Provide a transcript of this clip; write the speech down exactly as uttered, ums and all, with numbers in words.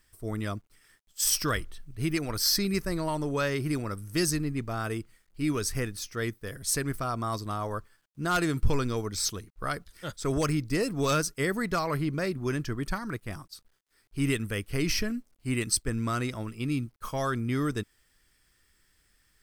California straight. He didn't want to see anything along the way. He didn't want to visit anybody. He was headed straight there, seventy-five miles an hour, not even pulling over to sleep, right? So what he did was every dollar he made went into retirement accounts. He didn't vacation. He didn't spend money on any car newer than